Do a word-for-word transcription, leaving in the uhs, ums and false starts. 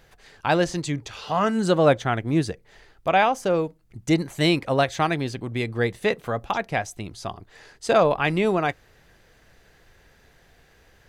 I listened to tons of electronic music, but I also didn't think electronic music would be a great fit for a podcast theme song. So I knew when I